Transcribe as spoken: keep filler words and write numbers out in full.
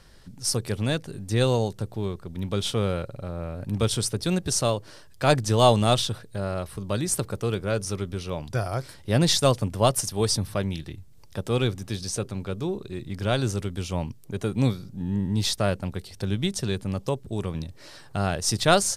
Сокернет делал такую как бы небольшую, э, небольшую статью, написал, как дела у наших э, футболистов, которые играют за рубежом. Так. Я насчитал там двадцать восемь фамилий, которые в две тысячи десятом году играли за рубежом. Это, ну, не считая там каких-то любителей, это на топ-уровне. А сейчас